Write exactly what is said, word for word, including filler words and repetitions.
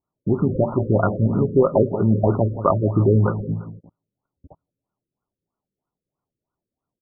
wissenschaftliche Erkenntnisse auch in Alltagssprache zu benutzen.